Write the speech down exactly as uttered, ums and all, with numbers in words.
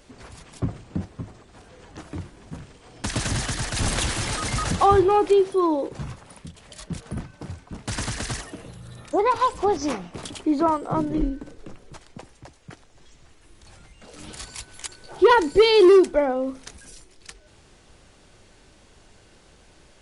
Oh, it's not default. Where the heck was he? He's on on the. He had big loot, bro.